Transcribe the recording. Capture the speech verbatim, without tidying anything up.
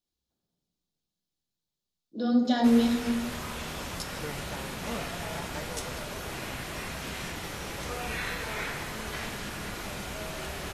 ดวงจันทร์ไหมคะดวงจันทร์